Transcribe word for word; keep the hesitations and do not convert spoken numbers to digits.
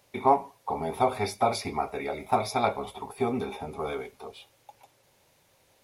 Comenzó a gestarse y materializarse la construcción del centro de eventos.